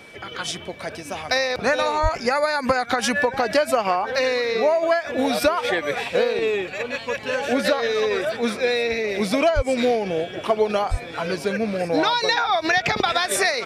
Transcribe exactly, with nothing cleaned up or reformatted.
akajipo kageza aha noneho yaba yambaye akajipo kageza aha wowe uza uza uzureba umuntu ukabona ameze nk'umuntu noneho mureke mbabaze